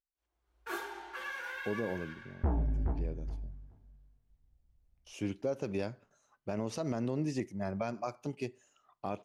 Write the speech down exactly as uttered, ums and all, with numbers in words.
O da olabilir yani. Bir yerden sonra. Sürükler tabii ya. Ben olsam ben de onu diyecektim. Yani ben baktım ki artık